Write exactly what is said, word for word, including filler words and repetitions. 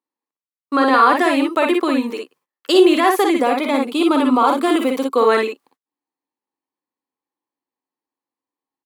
మన ఆదాయం పడిపోయింది. ఈ నిరాశని దాటడానికి మనం మార్గాలు వెతుక్కోవాలి.